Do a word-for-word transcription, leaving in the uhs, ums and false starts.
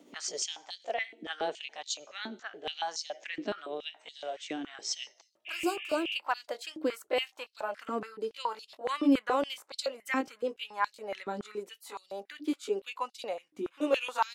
a sessantatré, dall'Africa a cinquanta, dall'Asia a trentanove e dall'Oceania a sette. Presenti anche quarantacinque esperti e quarantanove uditori, uomini e donne specializzati ed impegnati nell'evangelizzazione in tutti e cinque i continenti. Numerosa